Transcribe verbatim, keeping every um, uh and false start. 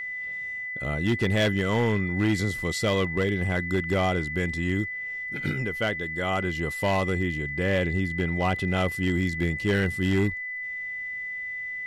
Uh, you can have your own reasons for celebrating how good God has been to you. The fact that God is your father, he's your dad, and he's been watching out for you. He's been caring for you.